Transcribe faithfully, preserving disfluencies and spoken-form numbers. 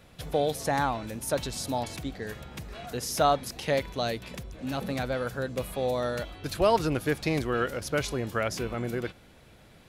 full sound in such a small speaker. The subs kicked like nothing I've ever heard before. The twelves and the fifteens were especially impressive. I mean, the,